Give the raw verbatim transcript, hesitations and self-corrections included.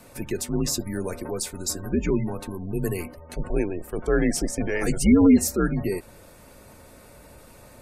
If it gets really severe like it was for this individual, you want to eliminate completely for thirty, sixty days. Ideally, it's thirty days.